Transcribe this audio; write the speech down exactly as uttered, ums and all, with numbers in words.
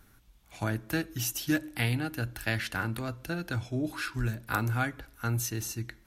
Heute ist hier einer der drei Standorte der Hochschule Anhalt ansässig.